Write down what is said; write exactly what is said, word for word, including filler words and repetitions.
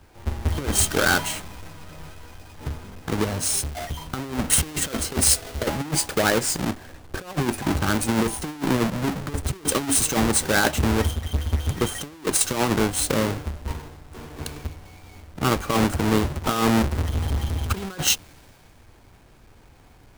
Give it a scratch, I guess. I mean, Shane Sharp's hits at least twice, and probably three times, and with three, you know, with, with two it's almost as strong as scratch, and with, with three it's stronger, so not a problem for me. Um, pretty much